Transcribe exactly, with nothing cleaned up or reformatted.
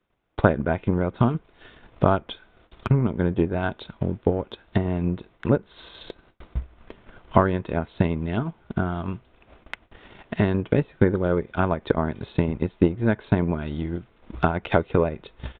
play it back in real time, but I'm not going to do that. I'll abort, and let's orient our scene now. Um, and basically the way we, I like to orient the scene is the exact same way you uh, calculate